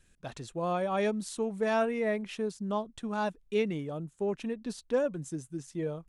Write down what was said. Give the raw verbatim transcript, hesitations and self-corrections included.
That is why I am so very anxious not to have any unfortunate disturbances this year.